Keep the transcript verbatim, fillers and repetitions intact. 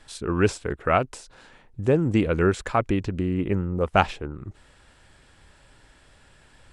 aristocrats, then the others copy to be in the fashion.